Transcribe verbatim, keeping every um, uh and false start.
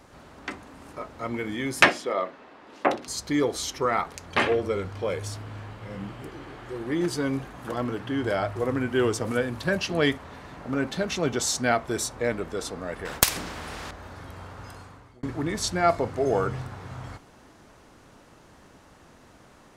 I'm going to use this uh, steel strap to hold it in place. And the reason why I'm going to do that, what I'm going to do is I'm going to intentionally, I'm going to intentionally just snap this end of this one right here. When you snap a board,